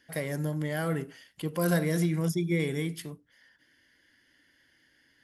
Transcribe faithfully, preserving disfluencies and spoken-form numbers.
caída no me abre. ¿Qué pasaría si uno sigue derecho?